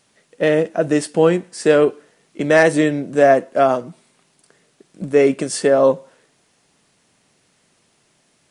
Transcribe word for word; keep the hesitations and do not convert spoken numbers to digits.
uh, at this point. So imagine that um, they can sell